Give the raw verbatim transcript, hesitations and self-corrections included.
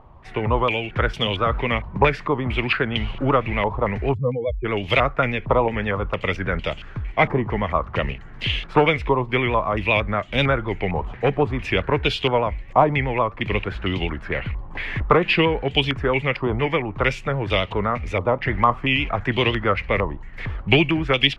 s tou novelou trestného zákona, bleskovým zrušením úradu na ochranu oznamovateľov, vrátane prelomenia veta prezidenta a kríkom a hádkami. Slovensko rozdelila aj vládna energopomoc. Opozícia protestovala, aj mimovládky protestujú v uliciach. Prečo opozícia označuje novelu trestného zákona za darček mafii a Tiborovi Gašparovi? Budú za